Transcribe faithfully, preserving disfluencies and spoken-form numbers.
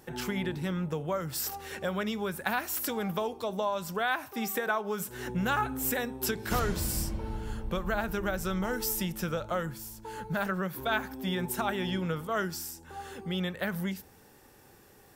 treated him the worst, and when he was asked to invoke Allah's wrath, he said, I was not sent to curse, but rather as a mercy to the earth. Matter of fact, the entire universe, meaning everything